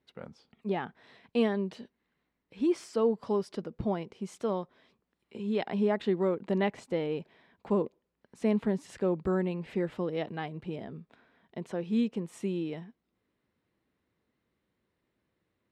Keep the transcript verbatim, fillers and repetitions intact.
Spence. Yeah. And he's so close to the point. He's still, he, he actually wrote the next day, quote, San Francisco burning fearfully at nine p.m. And so he can see